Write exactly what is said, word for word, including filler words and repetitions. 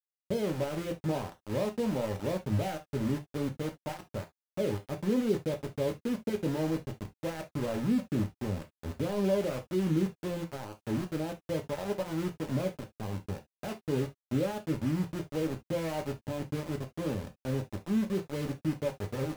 Hey everybody, it's Mark. Welcome or welcome back to the New Spring Church Podcast. Hey, after reading this episode, please take a moment to subscribe to our YouTube channel and download our free New Spring app so you can access all of our recent message content. Actually, the app is the easiest way to share all this content with a friend, and it's the easiest way to keep up with everything